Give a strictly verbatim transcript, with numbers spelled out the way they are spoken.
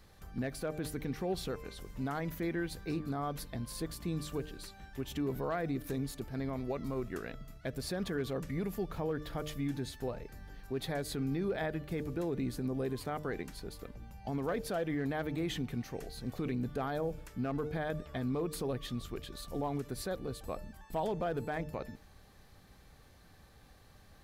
Next up is the control surface with nine faders, eight knobs, and sixteen switches, which do a variety of things depending on what mode you're in. At the center is our beautiful color touch view display, which has some new added capabilities in the latest operating system. On the right side are your navigation controls, including the dial, number pad, and mode selection switches, along with the set list button, followed by the bank button.